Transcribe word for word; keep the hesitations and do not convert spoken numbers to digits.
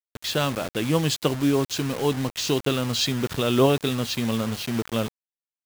שם, ועד היום יש תרבויות שמאוד מקשות על אנשים בכלל, לא רק על נשים, על אנשים בכלל.